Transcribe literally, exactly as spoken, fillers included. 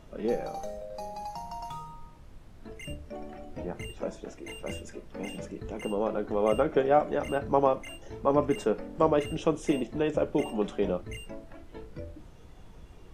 Oh yeah. Ja, ich weiß, wie das geht, ich weiß, wie das geht, ich weiß, wie das geht. Danke, Mama, danke, Mama, danke. Ja, ja, ja, Mama, Mama, bitte. Mama, ich bin schon zehn, ich bin jetzt ein Pokémon-Trainer.